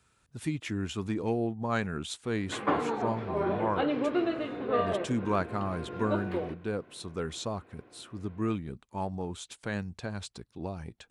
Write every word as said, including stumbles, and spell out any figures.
The features of the old miner's face were strongly marked, and his two black eyes burned in the depths of their sockets with a brilliant, almost fantastic light.